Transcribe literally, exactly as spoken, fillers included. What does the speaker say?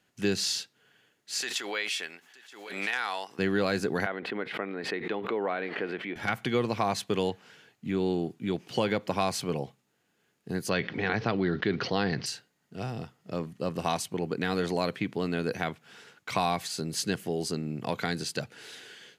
this situation. situation. Now they realize that we're having too much fun, and they say, don't go riding, because if you have to go to the hospital, you'll you'll plug up the hospital. And it's like, man, I thought we were good clients uh, of, of the hospital, but now there's a lot of people in there that have coughs and sniffles and all kinds of stuff.